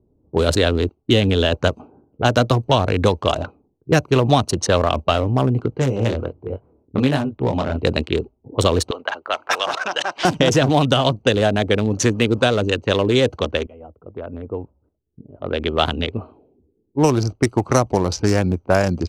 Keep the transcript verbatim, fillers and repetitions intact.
ja siellä jengille, että lähdetään tuohon baariin dokaan ja jätkillä on matsit seuraavan päivän. Mä olin niin kuin, tee helvettiä. No minähän tuomarina tietenkin osallistuin tähän karttelaan. Ei siellä monta ottelijaa näkynyt, mutta sitten niin tällaisia, että siellä oli etkot eikä jatkot ja niin kuin, jotenkin vähän niin kuin. Luulisin, että pikku krapulassa jännittää entis